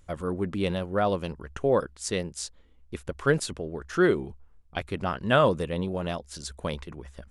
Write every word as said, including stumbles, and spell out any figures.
however, would be an irrelevant retort, since, if the principle were true, I could not know that anyone else is acquainted with him.